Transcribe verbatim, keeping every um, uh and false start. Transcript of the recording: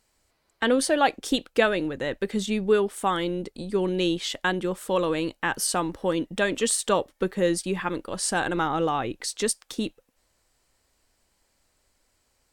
And also, like, keep going with it, because you will find your niche and your following at some point. Don't just stop because you haven't got a certain amount of likes. Just keep